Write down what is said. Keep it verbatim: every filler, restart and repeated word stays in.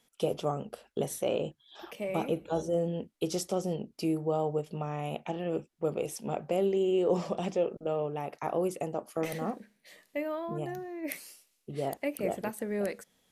get drunk, let's say. Okay. But it doesn't, it just doesn't do well with my, I don't know whether it's my belly or I don't know. Like I always end up throwing up. Oh yeah. no. Yeah. Okay, yeah. So that's a real experience.